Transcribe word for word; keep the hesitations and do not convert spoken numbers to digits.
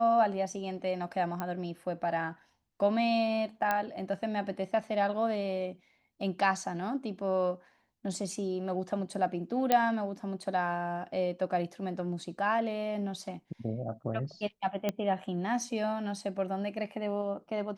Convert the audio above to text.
al día siguiente nos quedamos a dormir, fue para comer, tal. Entonces me apetece hacer algo de en casa, ¿no? Tipo, no sé si me gusta mucho la pintura, me gusta mucho la, eh, tocar instrumentos musicales, no sé. Vea, Creo que pues. me apetece ir al gimnasio, no sé, ¿por dónde crees que debo, que debo